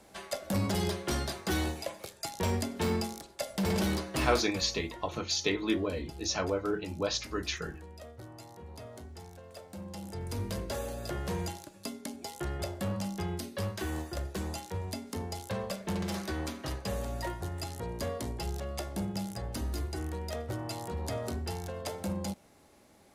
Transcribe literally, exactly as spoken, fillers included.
Housing estate off of Staveley Way is however in West Bridgford.